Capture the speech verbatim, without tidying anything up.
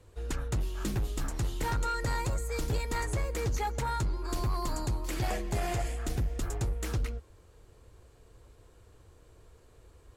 Kama unahisi kinazidi cha kwangu, kilete.